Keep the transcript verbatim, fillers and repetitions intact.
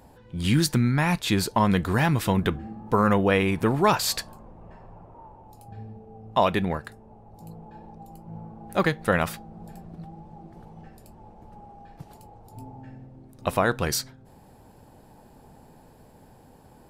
Use the matches on the gramophone to burn away the rust. Oh, it didn't work. Okay, fair enough. A fireplace.